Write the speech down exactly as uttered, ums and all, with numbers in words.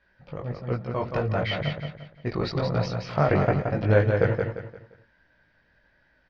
Prophet of Dantasha. It was known as Faria and later